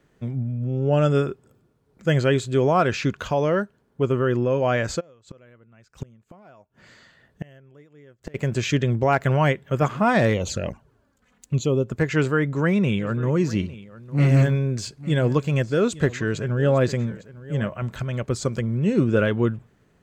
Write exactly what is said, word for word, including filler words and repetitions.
One of the things I used to do a lot is shoot color with a very low I S O so that I have a nice clean file. And lately I've taken to shooting black and white with a high I S O. And so that the picture is very grainy or noisy. Mm-hmm. And, you know, looking at those pictures and realizing, you know, I'm coming up with something new that I would